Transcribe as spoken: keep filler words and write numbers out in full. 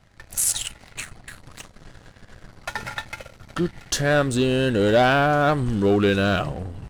Good times in it, I'm rolling out.